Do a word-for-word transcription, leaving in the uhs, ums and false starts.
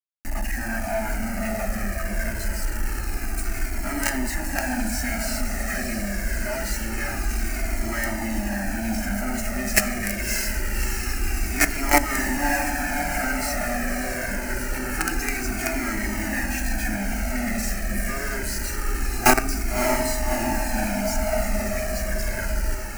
Up here on Midlothian coasts. And then two thousand six, pretty last year, where we released the first wisdom base. Looking over long entrance, and uh, in the first days of January, we managed to release the first ones out of the